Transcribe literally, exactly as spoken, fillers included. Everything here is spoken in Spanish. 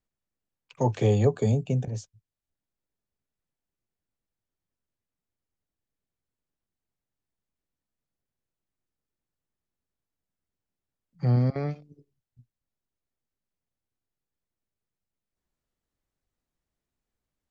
Ok, ok, qué interesante. Mm,